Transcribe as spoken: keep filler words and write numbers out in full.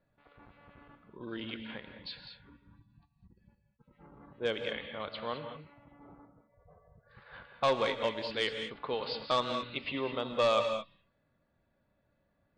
Repaint. There we go, now let's run. Oh wait, obviously, of course. Um, if you remember